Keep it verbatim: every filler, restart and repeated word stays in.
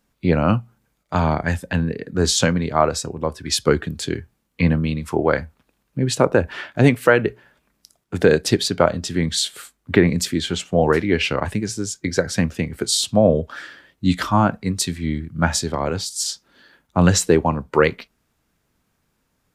you know, uh, I th- and there's so many artists that would love to be spoken to in a meaningful way. Maybe start there. I think Fred, the tips about interviewing, getting interviews for a small radio show, I think it's this exact same thing. If it's small, you can't interview massive artists unless they want to break